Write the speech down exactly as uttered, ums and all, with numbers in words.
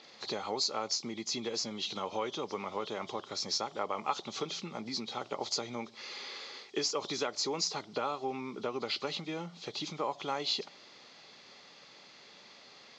der Hausarztmedizin, der ist nämlich genau heute, obwohl man heute ja im Podcast nicht sagt, aber am achten fünften an diesem Tag der Aufzeichnung ist auch dieser Aktionstag. Darum, darüber sprechen wir, vertiefen wir auch gleich.